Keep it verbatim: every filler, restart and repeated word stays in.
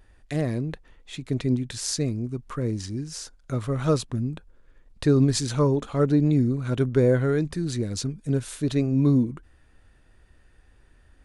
and she continued to sing the praises of her husband till Missus Holt hardly knew how to bear her enthusiasm in a fitting mood.